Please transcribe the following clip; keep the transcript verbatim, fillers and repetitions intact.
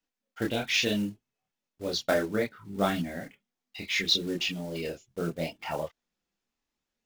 Production was by Rick Reinert, pictures originally of Burbank, California.